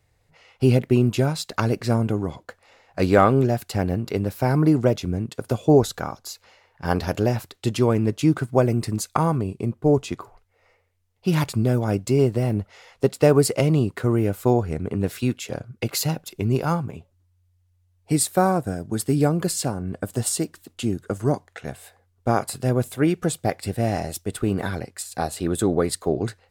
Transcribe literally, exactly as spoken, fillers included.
He had been just Alexander Rock, a young lieutenant in the family regiment of the Horse Guards, and had left to join the Duke of Wellington's army in Portugal. He had no idea then that there was any career for him in the future except in the army. His father was the younger son of the sixth Duke of Rockcliffe, but there were three prospective heirs between Alex, as he was always called,